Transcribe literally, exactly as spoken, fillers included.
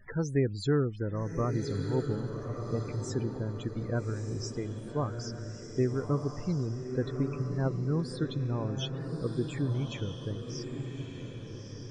Because they observed that all bodies are mobile, and considered them to be ever in a state of flux, they were of opinion that we can have no certain knowledge of the true nature of things.